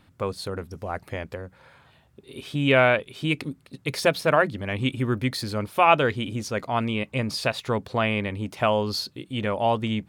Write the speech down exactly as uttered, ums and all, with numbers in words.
both sort of the Black Panther. He uh, he accepts that argument, and he, he rebukes his own father. He he's like on the ancestral plane, and he tells, you know, all the